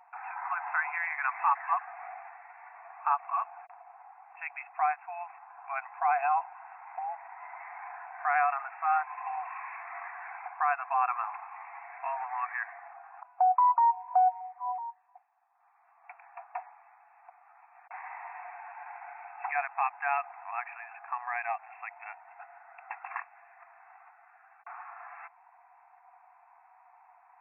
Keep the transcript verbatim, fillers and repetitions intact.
clips right here, you're going to pop up, pop up, take these pry tools, go ahead and pry out, pull, pry out on the side, pull, pry the bottom out, all along here. You got it popped out, it'll actually just come right out just like that.